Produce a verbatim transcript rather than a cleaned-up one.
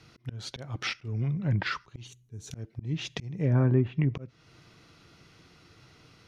Ergebnis der Abstimmung entspricht deshalb nicht den ehrlichen Überzeugungen